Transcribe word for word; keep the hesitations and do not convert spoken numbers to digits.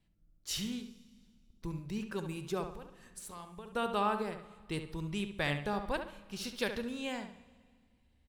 छी, तुं'दी कमीजा पर सांभर दा दाग ऐ ते तुं'दी पैंटा पर किश चटनी ऐ।